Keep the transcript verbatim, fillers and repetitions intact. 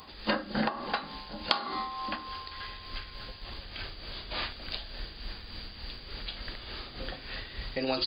And once